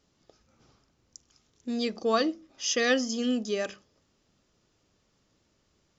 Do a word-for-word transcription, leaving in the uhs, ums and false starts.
николь шерзингер